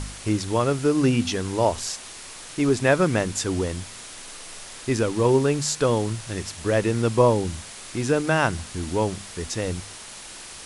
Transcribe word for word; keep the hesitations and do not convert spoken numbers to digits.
He's one of the Legion lost. He was never meant to win. He's a rolling stone, and it's bred in the bone. He's a man who won't fit in.